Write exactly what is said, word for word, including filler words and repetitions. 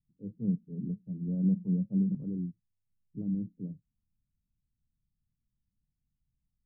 eso de que le salía, le podía salir mal el, la mezcla.